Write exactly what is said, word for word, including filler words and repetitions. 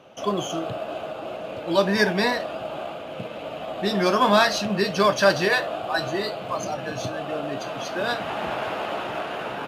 konusu olabilir mi? Bilmiyorum ama şimdi George Hacı Hacı pas arkadaşını görmeye çalıştı.